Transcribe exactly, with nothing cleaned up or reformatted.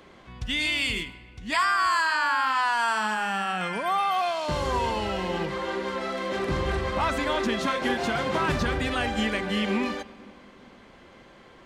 Die,呀！哦！巴士安全卓越獎頒獎典禮二零二五。